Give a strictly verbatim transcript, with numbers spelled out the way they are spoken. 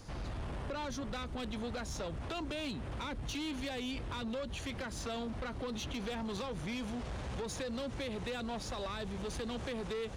para ajudar com a divulgação. Também ative aí a notificação para quando estivermos ao vivo, você não perder a nossa live, você não perder